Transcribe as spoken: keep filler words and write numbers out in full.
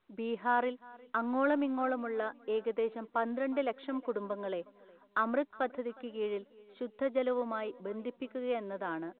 ബീഹാറിൽ അങ്ങോളമിങ്ങോളമുള്ള ഏകദേശം പന്ത്രണ്ട് ലക്ഷം കുടുംബങ്ങളെ അമൃത് പദ്ധതിക്ക് കീഴിൽ ശുദ്ധജലവുമായി ബന്ധിപ്പിക്കുകയെന്നതാണ്